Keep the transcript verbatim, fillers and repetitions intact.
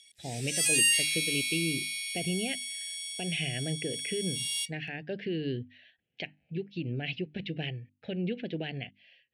ของ metabolic flexibility แต่ทีเนี้ยปัญหามันเกิดขึ้นนะคะก็คือจากยุคหินมายุคปัจจุบันคนยุคปัจจุบันน่ะ